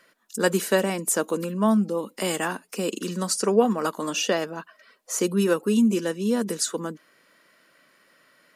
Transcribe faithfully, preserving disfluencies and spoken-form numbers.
La differenza con il mondo era che il nostro uomo la conosceva, seguiva quindi la via del suo maggiore